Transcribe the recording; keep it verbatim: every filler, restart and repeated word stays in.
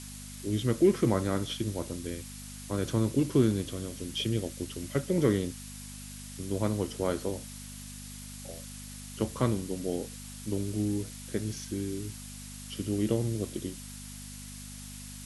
요즘에 골프 많이 하시는 것 같던데. 아, 네, 저는 골프는 전혀 좀 취미가 없고 좀 활동적인 운동하는 걸 좋아해서 어, 격한 운동 뭐 농구, 테니스, 주도 이런 것들이